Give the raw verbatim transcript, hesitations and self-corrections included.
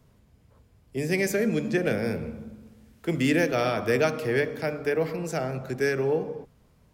인생에서의 문제는 그 미래가 내가 계획한 대로 항상 그대로